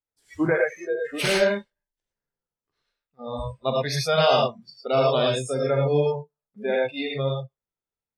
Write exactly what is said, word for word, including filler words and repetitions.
všude, všude, všude. No, napiš se na zprávu na Instagramu, v jakým